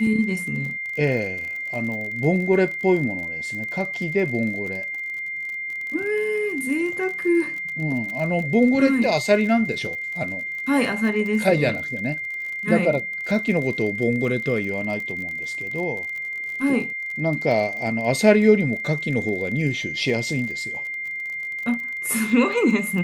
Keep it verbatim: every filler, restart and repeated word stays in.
えー、いいですね。ええあのボンゴレっぽいものですね。牡蠣でボンゴレ。えー、贅沢。うん、あのボンゴレってはい。アサリなんでしょ。あのはい、アサリです貝じゃなね。くてね。だはからい。牡蠣のことをボンゴレとは言わないと思うんですけど、はい。なんかあのアサリよりも牡蠣の方が入手しやすいんですよ。あ、すごいですね。